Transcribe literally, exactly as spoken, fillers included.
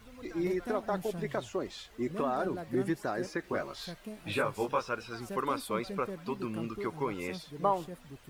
e tratar complicações. E, claro, evitar as sequelas. Já vou passar essas informações para todo mundo que eu conheço. Bom,